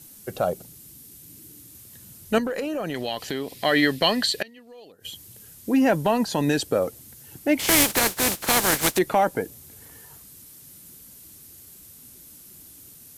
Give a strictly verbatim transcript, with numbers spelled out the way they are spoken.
type. Number eight on your walkthrough are your bunks and your rollers. We have bunks on this boat. Make sure you've got good coverage with your carpet.